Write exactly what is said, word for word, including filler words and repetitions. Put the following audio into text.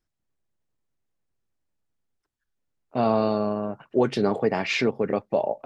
呃，我只能回答是或者否，